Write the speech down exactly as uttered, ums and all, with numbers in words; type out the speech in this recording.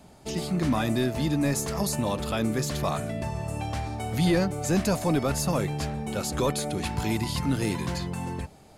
Gemeinde Wiedenest aus Nordrhein-Westfalen. Wir sind davon überzeugt, dass Gott durch Predigten redet.